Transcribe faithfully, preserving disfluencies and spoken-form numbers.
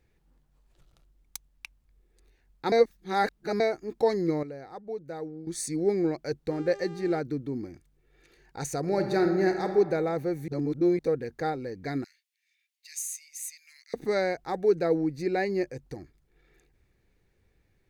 ameha keme ŋkɔ nyɔ le abodawu si woŋlɔ etɔ̃ ɖe edzi la dodome. Asamoah Gyan nye abodala vevi domenyitɔ ɖeka le Ghana. Dzesi si nɔ eƒe abodawu dzi lae nye etɔ̃.